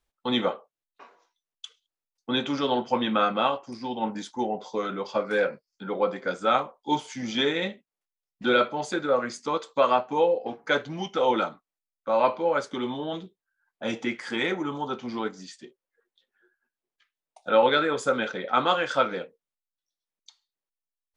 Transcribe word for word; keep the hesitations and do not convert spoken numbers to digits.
On y va. On est toujours dans le premier Mahamar, toujours dans le discours entre le Chaver et le roi des Khazars, au sujet de la pensée de Aristote par rapport au Kadmut Haolam, par rapport à est-ce que le monde a été créé ou le monde a toujours existé. Alors regardez au Sameché, Amar et Chaver.